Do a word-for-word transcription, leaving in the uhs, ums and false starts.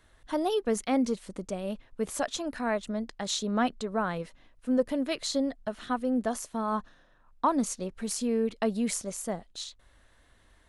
Her labours ended for the day with such encouragement as she might derive from the conviction of having thus far honestly pursued a useless search.